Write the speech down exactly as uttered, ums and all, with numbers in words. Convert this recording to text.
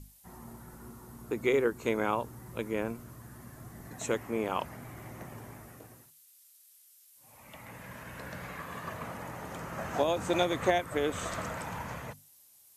The gator came out again to check me out. Well, it's another catfish.